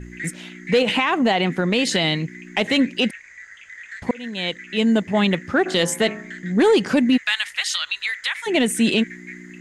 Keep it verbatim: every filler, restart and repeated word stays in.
They have that information. I think it's putting it in the point of purchase that really could be beneficial. I mean, you're definitely going to see